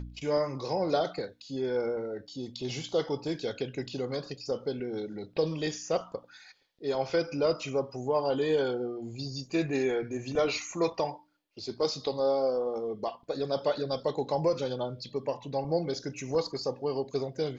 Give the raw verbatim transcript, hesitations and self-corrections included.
Tu as un grand lac qui est, euh, qui est, qui est juste à côté, qui est à quelques kilomètres et qui s'appelle le, le Tonlé Sap. Et en fait, là, tu vas pouvoir aller euh, visiter des, des villages flottants. Je sais pas si tu en as. euh, Bah, pas- il y en a pas, il y en a pas qu'au Cambodge, hein, il y en a un petit peu partout dans le monde, mais est-ce que tu vois ce que ça pourrait représenter un